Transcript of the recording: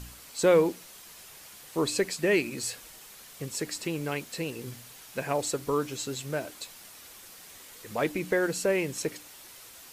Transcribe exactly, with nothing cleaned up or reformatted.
So, for six days in sixteen nineteen, the House of Burgesses met. It might be fair to say in six,